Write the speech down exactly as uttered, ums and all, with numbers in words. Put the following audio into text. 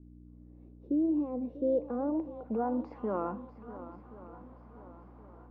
He had his arm round her.